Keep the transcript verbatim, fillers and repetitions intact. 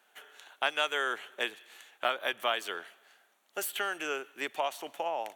another ad, uh, advisor. Let's turn to the, the Apostle Paul.